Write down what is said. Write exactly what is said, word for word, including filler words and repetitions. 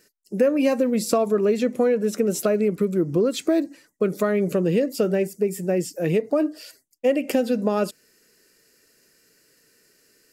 Then we have the Resolver laser pointer. This is going to slightly improve your bullet spread when firing from the hip. So nice, makes a nice uh, hip one. And it comes with mods